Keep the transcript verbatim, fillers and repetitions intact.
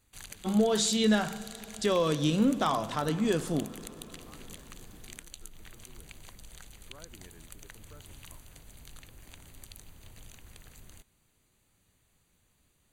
摩西呢，就引导他的岳父。